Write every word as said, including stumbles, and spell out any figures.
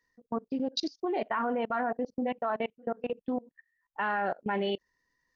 ভর্তি হচ্ছে স্কুলে, তাহলে এবার হয়তো স্কুলের টয়লেট গুলোকে একটু আহ মানে